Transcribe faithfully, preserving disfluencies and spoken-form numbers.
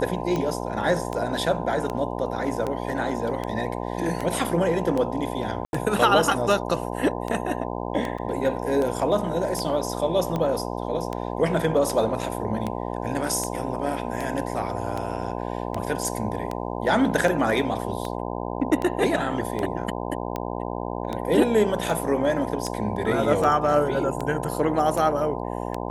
استفيد ايه يا اسطى؟ انا عايز انا شاب عايز اتنطط، عايز اروح هنا، عايز اروح هناك. متحف روماني ايه اللي انت موديني فيه يا عم؟ على حد ثقف. خلصنا لا اسمع بس خلصنا بقى يا اسطى خلاص. رحنا فين بقى بعد المتحف الروماني؟ قالنا بس يلا بقى احنا ايه هنطلع على مكتبه اسكندريه. يا عم انت خارج مع نجيب محفوظ ايه يا عم في ايه يا عم؟ ايه اللي متحف الروماني ومكتبه اسكندريه؟ ده صعب قوي، ده الخروج معاه صعب قوي.